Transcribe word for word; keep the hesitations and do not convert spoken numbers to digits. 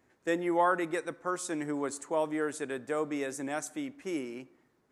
than you are to get the person who was twelve years at Adobe as an S V P